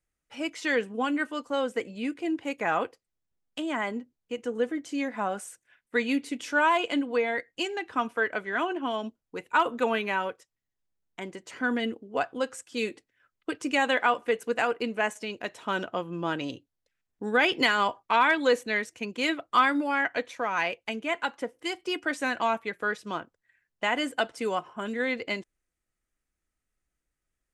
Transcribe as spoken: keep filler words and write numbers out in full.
pictures, wonderful clothes that you can pick out and get delivered to your house for you to try and wear in the comfort of your own home without going out, and determine what looks cute. Put together outfits without investing a ton of money. Right now, our listeners can give Armoire a try and get up to fifty percent off your first month. That is up to one hundred